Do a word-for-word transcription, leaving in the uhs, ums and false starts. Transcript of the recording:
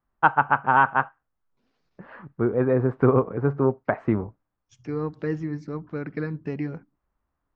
Ese, ese estuvo, ese estuvo pésimo. Estuvo pésimo, estuvo peor que el anterior.